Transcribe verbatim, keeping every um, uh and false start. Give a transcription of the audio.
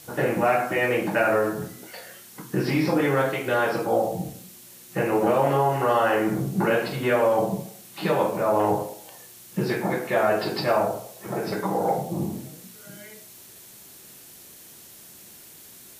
and black banding pattern is easily recognizable and the well-known rhyme, red to yellow, kill a fellow, is a quick guide to tell if it's a coral.